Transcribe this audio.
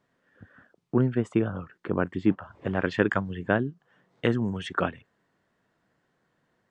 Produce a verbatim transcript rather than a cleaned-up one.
Un investigador que participa en la recerca musical és un musicòleg.